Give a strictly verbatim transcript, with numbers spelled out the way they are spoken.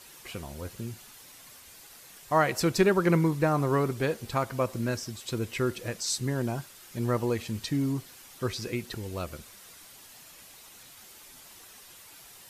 optional with me. All right, so today we're going to move down the road a bit and talk about the message to the church at Smyrna in Revelation two, verses eight to eleven.